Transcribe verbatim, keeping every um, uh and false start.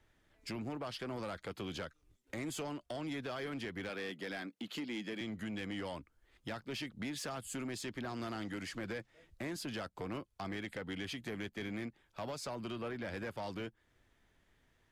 Cumhurbaşkanı olarak katılacak. En son on yedi ay önce bir araya gelen iki liderin gündemi yoğun. Yaklaşık bir saat sürmesi planlanan görüşmede en sıcak konu Amerika Birleşik Devletleri'nin hava saldırılarıyla hedef aldığı